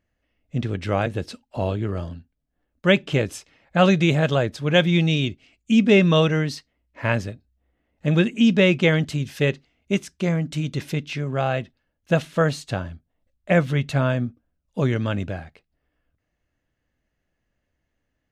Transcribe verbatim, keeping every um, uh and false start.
into a drive that's all your own. Brake kits, L E D headlights, whatever you need, eBay Motors has it. And with eBay Guaranteed Fit, it's guaranteed to fit your ride the first time, every time, or your money back.